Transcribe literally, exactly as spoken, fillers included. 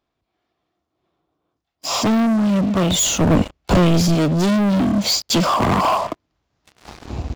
самое большое произведение в стихах